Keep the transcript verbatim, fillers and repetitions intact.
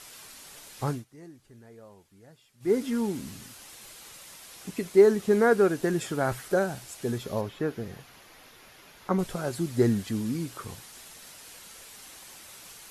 آن دل که نیابیش بجوی. او که دل که نداره، دلش رفته است، دلش عاشقه، اما تو از او دلجویی کن.